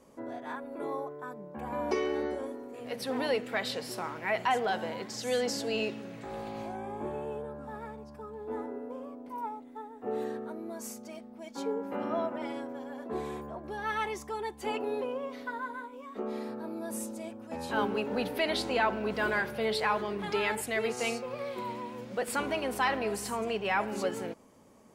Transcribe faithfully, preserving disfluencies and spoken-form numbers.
But I know I got a good thing. It's a really precious song. I, I love it. It's really sweet. Stick with you forever. Nobody's gonna take me higher. I must stick with you. Um, we we finished the album. We'd done our finished album dance and everything. But something inside of me was telling me the album wasn't